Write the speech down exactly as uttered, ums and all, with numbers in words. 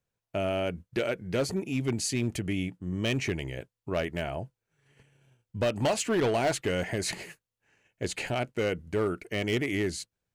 uh, d- doesn't even seem to be mentioning it right now. But Must Read Alaska has has got the dirt, and it is